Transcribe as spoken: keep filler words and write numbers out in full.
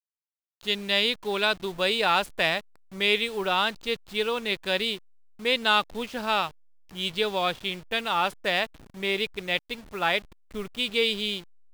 चेन्नई कोला दुबई आस्तै मेरी उड़ान च चिर होने करी में नाखुश हा की जे वाशिंगटन आस्तै मेरी कनैक्टिंग फ्लाइट छुड़की गेई ही।